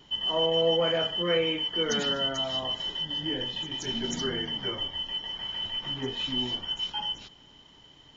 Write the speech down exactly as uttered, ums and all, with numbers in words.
Oh, what a brave girl. Yes, she's such a brave girl. Yes, you are.